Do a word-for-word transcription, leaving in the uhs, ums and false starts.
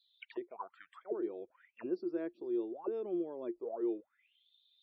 particular tutorial, and this is actually a little more like the real